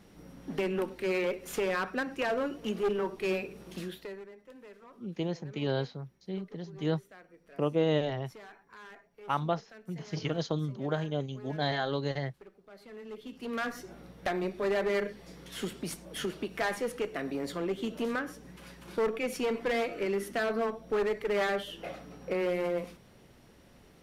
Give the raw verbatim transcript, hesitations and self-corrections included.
de lo que se ha planteado y de lo que, y usted debe entenderlo. Tiene sentido eso, sí, tiene sentido. Creo que ambas decisiones son duras y no, ninguna es algo que... Preocupaciones legítimas, también puede haber suspicacias que también son legítimas, porque siempre el Estado puede crear... Eh,